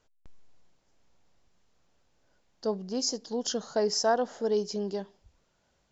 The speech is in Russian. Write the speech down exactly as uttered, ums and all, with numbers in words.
топ десять лучших хайсаров в рейтинге